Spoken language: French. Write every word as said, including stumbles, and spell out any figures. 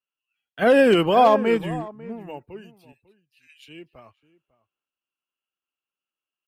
Elle est le bras armé du mouvement politique dirigé par